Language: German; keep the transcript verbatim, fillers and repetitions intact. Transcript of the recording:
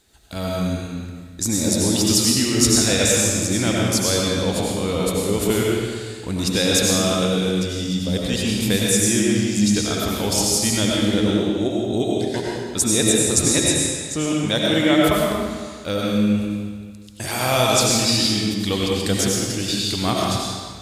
Ähm, ist nicht erst, wo ich das Video das allererstes gesehen habe, und zwar auf, auf dem Würfel, und ich da erstmal die weiblichen Fans sehe, die sich dann anfangen auszuziehen, dann habe ich mir gedacht, oh, oh, oh, was ist denn jetzt, was ist denn jetzt? So ein merkwürdiger Anfang. Ähm, ja, das finde ich, glaube ich, nicht ganz so glücklich gemacht.